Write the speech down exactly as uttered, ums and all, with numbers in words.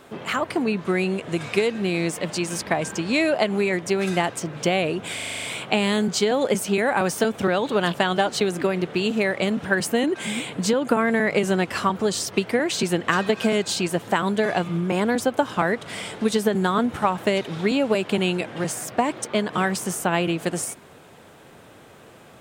How can we bring the good news of Jesus Christ to you? And we are doing that today. And Jill is here. I was so thrilled when I found out she was going to be here in person. Jill Garner is an accomplished speaker. She's an advocate. She's a founder of Manners of the Heart, which is a nonprofit reawakening respect in our society for the